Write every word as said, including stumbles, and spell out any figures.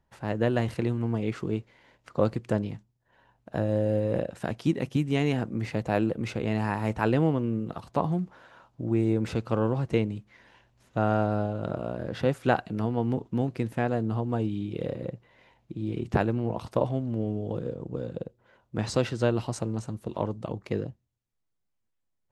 فده اللي هيخليهم ان هم يعيشوا ايه في كواكب تانية. آه فاكيد اكيد يعني ه- مش هيتعل... مش هي- يعني ه- هيتعلموا من اخطائهم ومش هيكرروها تاني. فشايف لا ان هم م- ممكن فعلا ان هم ي... يتعلموا من اخطائهم و... وما يحصلش زي اللي حصل مثلا في الارض او كده.